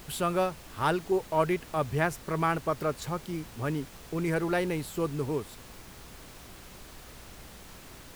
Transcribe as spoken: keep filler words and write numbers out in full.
उसँग हालको अडिट अभ्यास प्रमाणपत्र छ कि भनी उनीहरूलाई नै सोध्नुहोस्।